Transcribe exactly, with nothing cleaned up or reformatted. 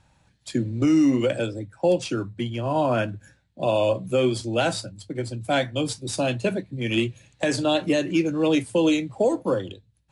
to move as a culture beyond uh, those lessons, because in fact most of the scientific community has not yet even really fully incorporated